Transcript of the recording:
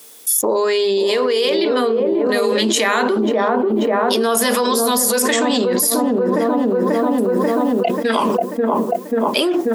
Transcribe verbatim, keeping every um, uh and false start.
Foi eu, ele, meu, meu enteado, e nós levamos nossos dois cachorrinhos.